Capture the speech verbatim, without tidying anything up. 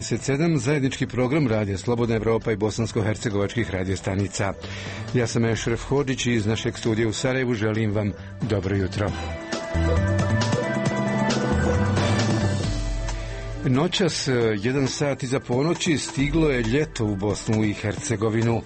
dvadeset sedam zajednički program Radija Slobodna Evropa i bosansko-hercegovačkih radiostanica. Ja sam Ešref Hodžić i iz našeg studija u Sarajevu želim vam dobro jutro. Noćas, jedan sat iza ponoći, stiglo je ljeto u Bosnu i Hercegovinu.